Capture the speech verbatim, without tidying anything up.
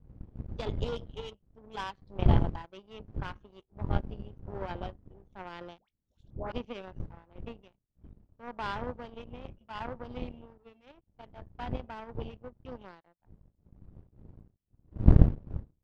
चल एक एक तू लास्ट मेरा बता दे, ये काफी बहुत ही वो वाला सवाल है, बहुत ही फेमस सवाल है, ठीक है। तो बाहुबली ने बाहुबली मूवी में कटप्पा ने बाहुबली को क्यों मारा था?